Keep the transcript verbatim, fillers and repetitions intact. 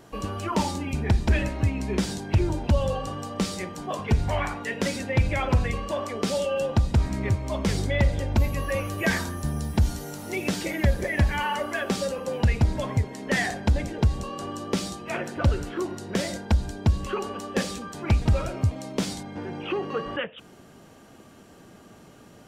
You don't need this Bentleys and Q-Flows and fucking art that niggas ain't got on their fucking walls and fucking mansions niggas ain't got. Niggas can't even pay the I R S, let alone they fucking staff, nigga. You gotta tell the truth, man. The truth will set you free, son. The truth will set you